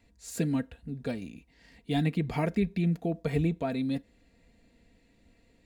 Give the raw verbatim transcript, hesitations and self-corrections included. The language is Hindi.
सिमट गई। यानी कि भारतीय टीम को पहली पारी में